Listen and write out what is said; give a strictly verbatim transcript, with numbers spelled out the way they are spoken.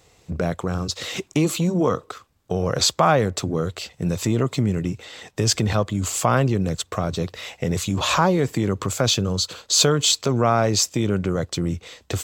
backgrounds. If you work or aspire to work in the theater community, this can help you find your next project. And if you hire theater professionals, search the Rise Theater Directory to